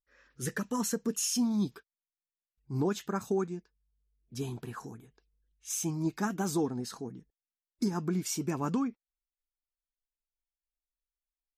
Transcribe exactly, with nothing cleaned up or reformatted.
закопался под синик. Ночь проходит, день приходит, с синика дозорный сходит и, облив себя водой,